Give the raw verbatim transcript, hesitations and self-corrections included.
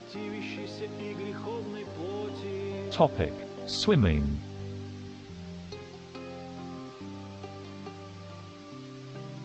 Topic: Swimming.